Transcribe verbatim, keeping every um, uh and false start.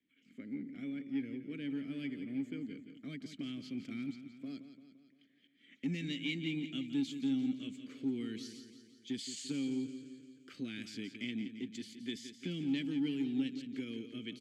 Fuck, I like, you know, whatever. I like it when I don't feel good. I like to smile sometimes. Fuck. And then the ending of this film, of course, just so classic. And it just, this film never really lets go of its